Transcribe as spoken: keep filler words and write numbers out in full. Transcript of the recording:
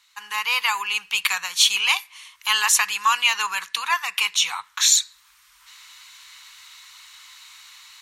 banderera olímpica de Xile en la cerimònia d'obertura d'aquests Jocs.